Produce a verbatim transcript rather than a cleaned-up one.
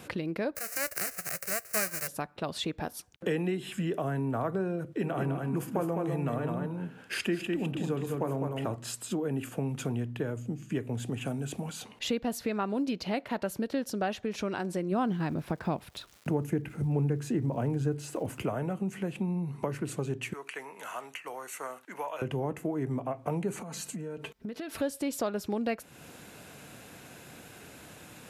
Klinke, sagt Klaus Schepers. Ähnlich wie ein Nagel in einen, einen Luftballon hinein sticht und dieser Luftballon platzt. So ähnlich funktioniert der Wirkungsmechanismus. Schepers Firma Munditec hat das Mittel zum Beispiel schon an Seniorenheime verkauft. Dort wird Mundex eben eingesetzt auf kleineren Flächen, beispielsweise Türklinken, Handläufe, überall dort, wo eben angefasst wird. Mittelfristig soll es Mundex